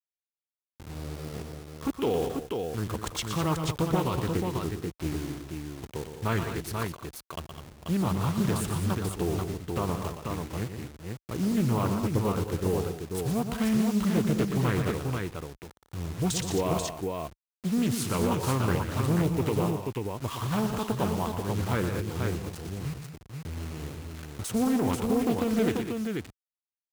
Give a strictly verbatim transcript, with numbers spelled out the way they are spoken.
ふとふと何か口から言葉が出てくるっていうことないですか？今何でそんなことを言ったのかっていうね、意味のある言葉だけど、そのタイミングで出てこないだろうと、もしくは意味すらわからない謎の言葉、鼻歌とかもまとかも入るんですよね。そういうのが当然出てきて